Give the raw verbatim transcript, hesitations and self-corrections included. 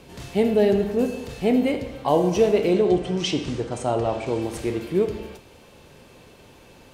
Hem dayanıklı hem de avuca ve ele oturur şekilde tasarlanmış olması gerekiyor.